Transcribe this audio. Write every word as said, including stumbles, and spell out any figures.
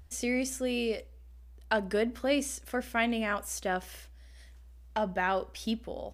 seriously a good place for finding out stuff about people.